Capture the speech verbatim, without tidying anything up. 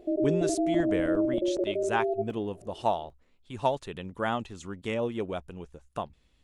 When the spear-bearer reached the exact middle of the hall, he halted and ground his regalia weapon with a thump.